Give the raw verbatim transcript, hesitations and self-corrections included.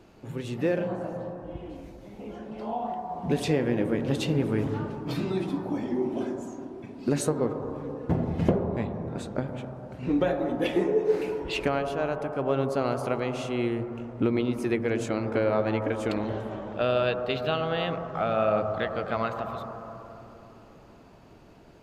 Un frigider? De ce ai nevoie? De ce ai nevoie? Nu știu cu aia eu pas. Lasă acolo. Hai, așa. Nu bea cu mine. Și cam așa arată căbănuța noastră, avem și luminițe de Crăciun, că a venit Crăciunul. Uh, deci, da, lume, uh, cred că cam asta a fost